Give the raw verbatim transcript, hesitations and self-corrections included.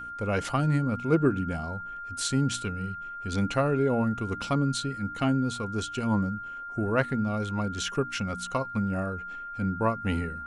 That I find him at liberty now, it seems to me, is entirely owing to the clemency and kindness of this gentleman who recognized my description at Scotland Yard and brought me here.